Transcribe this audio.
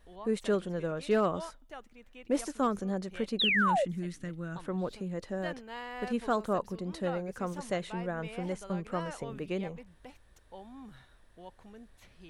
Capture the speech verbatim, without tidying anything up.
Whose children are those? Yours? Mister Thornton had a pretty good notion whose they were from what he had heard, but he felt awkward in turning the conversation round from this unpromising beginning.